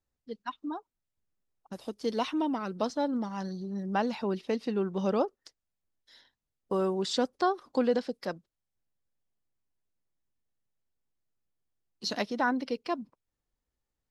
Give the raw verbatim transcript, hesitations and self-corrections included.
اللحمة هتحطي اللحمة مع البصل مع الملح والفلفل والبهارات و- والشطة، كل ده في الكب. مش اكيد عندك الكب.